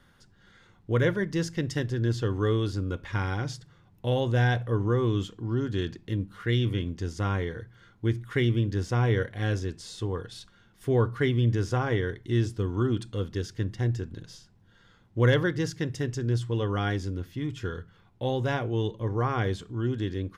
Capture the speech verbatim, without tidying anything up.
Whatever discontentedness arose in the past, all that arose rooted in craving desire, with craving desire as its source. For craving desire is the root of discontentedness. Whatever discontentedness will arise in the future, all that will arise rooted in